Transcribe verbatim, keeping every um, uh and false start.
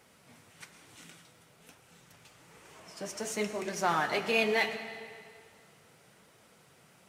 It's just a simple design. Again, that